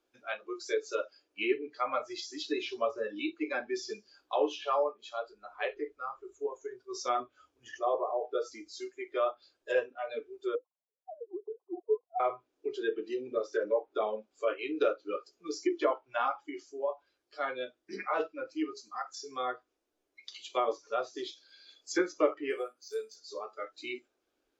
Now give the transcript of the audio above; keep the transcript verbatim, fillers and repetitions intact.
einen Rücksetzer geben, kann man sich sicherlich schon mal seine Lieblinge ein bisschen ausschauen. Ich halte eine Hightech nach wie vor für interessant und ich glaube auch, dass die Zykliker äh, eine gute, eine gute Zukunft haben, unter der Bedingung, dass der Lockdown verhindert wird. Und es gibt ja auch nach wie vor keine Alternative zum Aktienmarkt. Ich mache es plastisch. Zinspapiere sind so attraktiv